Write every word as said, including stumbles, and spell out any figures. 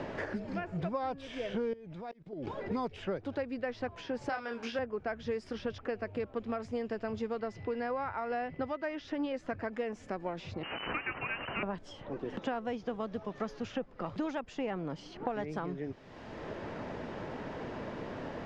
Dwa, trzy, dwa i pół. No trzy. Tutaj widać tak przy samym brzegu, tak, że jest troszeczkę takie podmarznięte tam, gdzie woda spłynęła, ale no woda jeszcze nie jest taka gęsta właśnie. Trzeba wejść do wody po prostu szybko. Duża przyjemność. Polecam.